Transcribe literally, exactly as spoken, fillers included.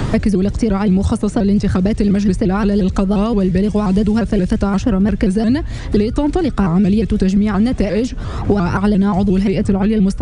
مركز الاقتراع المخصصة لانتخابات المجلس الأعلى للقضاء والبالغ عددها ثلاثة عشر مركزا لتنطلق عملية تجميع النتائج. وأعلن عضو الهيئة العليا المستقلة